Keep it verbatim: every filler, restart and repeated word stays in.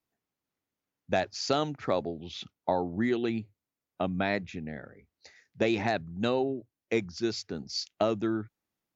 that some troubles are really imaginary. They have no existence other